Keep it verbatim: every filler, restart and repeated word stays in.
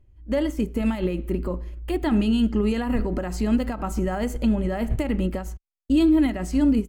del sistema eléctrico, que también incluye la recuperación de capacidades en unidades térmicas y en generación